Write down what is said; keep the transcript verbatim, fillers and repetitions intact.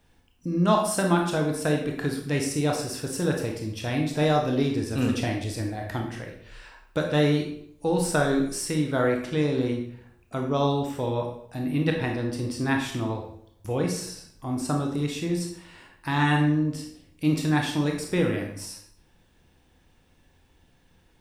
Not so much, I would say, because they see us as facilitating change. They are the leaders of mm. the changes in their country. But they also see very clearly a role for an independent international voice on some of the issues and international experience.